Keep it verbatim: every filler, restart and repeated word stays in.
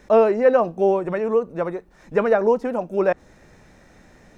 เออเรื่องของกูอย่ามาอยากรู้อย่ามาอย่ามาอยากรู้ชีวิตของกูเลย